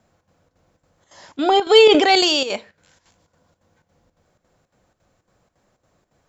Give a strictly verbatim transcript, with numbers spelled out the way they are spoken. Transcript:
мы выиграли